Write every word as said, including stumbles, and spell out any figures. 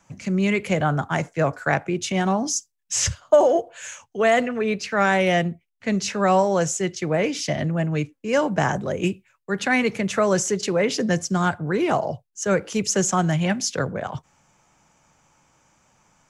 communicate on the I feel crappy channels. So when we try and control a situation, when we feel badly, we're trying to control a situation that's not real. So it keeps us on the hamster wheel.